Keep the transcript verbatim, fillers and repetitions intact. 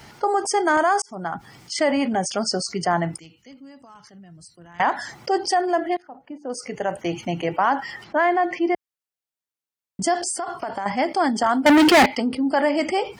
तो मुझसे नाराज होना। शरीर नजरों से उसकी जानिब देखते हुए वो आखिर में मुस्कुराया तो चंद लम्हे खपकी से उसकी तरफ देखने के बाद रायना धीरे, जब सब पता है तो अनजान बनने की एक्टिंग क्यों कर रहे थे?